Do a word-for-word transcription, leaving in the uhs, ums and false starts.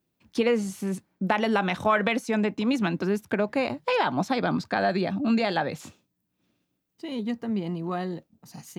quieres darles la mejor versión de ti misma. Entonces creo que ahí vamos, ahí vamos, cada día, un día a la vez. Sí, yo también igual, o sea,